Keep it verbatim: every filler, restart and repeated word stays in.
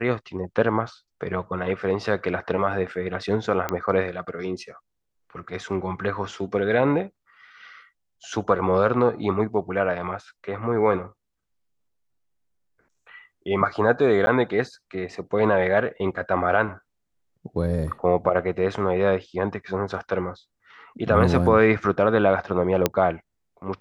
Ríos tiene termas, pero con la diferencia que las termas de Federación son las mejores de la provincia, porque es un complejo súper grande, súper moderno y muy popular además, que es muy bueno. Imagínate de grande que es que se puede navegar en catamarán, Güey, como para que te des una idea de gigantes que son esas termas. Y también muy se bueno. puede disfrutar de la gastronomía local,